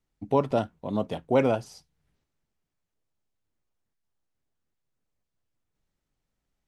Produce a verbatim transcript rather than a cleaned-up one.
No importa, o no te acuerdas.